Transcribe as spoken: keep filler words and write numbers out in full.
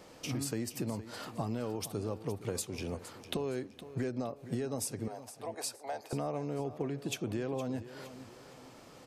i sa istinom, a ne ovo što je zapravo presuđeno. To je jedna, jedan segment. Drugi segment je naravno i ovo političko djelovanje